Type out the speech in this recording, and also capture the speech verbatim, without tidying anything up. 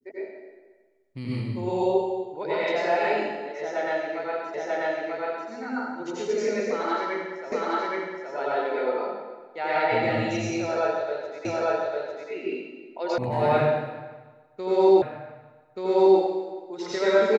हुँ, हुँ, तो हुँ। वो एचआर आई, एचआर आने के बाद एचआर आने के बाद उसने ना मुश्किल से मेरे से पाँच मिनट पाँच मिनट सवाल किया होगा। क्या है, क्या नहीं, ये सीधी सवाल पूछा था सीधी सवाल पूछा था सीधी और और तो तो उसके बाद फिर